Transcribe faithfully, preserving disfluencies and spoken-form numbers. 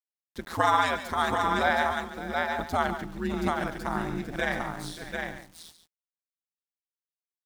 to cry, a time to laugh, a time to grieve, and a time to dance.